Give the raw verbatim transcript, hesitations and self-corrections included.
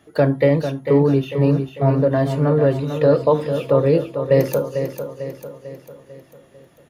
It contains two listenings on the National Register of Historic Places.